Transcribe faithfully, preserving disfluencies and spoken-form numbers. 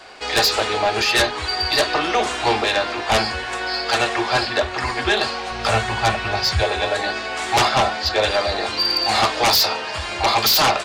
Kita sebagai manusia tidak perlu membela Tuhan, karena Tuhan tidak perlu dibela, karena Tuhan adalah segala-galanya, maha segala-galanya, maha kuasa, maha besar.